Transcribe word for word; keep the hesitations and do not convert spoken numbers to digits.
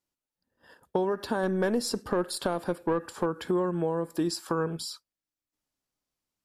Over time, many support staff have worked for two or more of these firms.